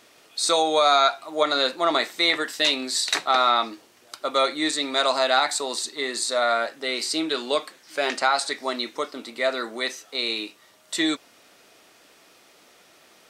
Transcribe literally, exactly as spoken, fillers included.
So uh, one of the one of my favorite things um, about using metalhead axles is uh, they seem to look fantastic when you put them together with a tube.